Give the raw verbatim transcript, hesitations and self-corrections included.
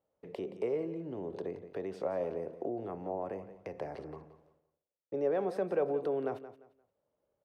che Egli nutre per Israele un amore eterno. Quindi abbiamo sempre avuto una